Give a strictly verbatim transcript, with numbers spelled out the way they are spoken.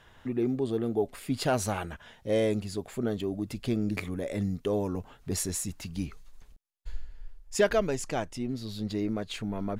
le imbuzo lengokufeaturesana eh ngizokufuna nje ukuthi ke ngidlule entolo bese sithi kiyo. Siyakamba isikhathi imzuzu nje imachuma